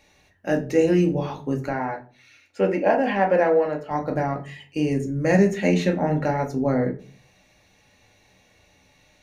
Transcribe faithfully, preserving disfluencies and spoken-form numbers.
a daily walk with God. So the other habit I want to talk about is meditation on God's word.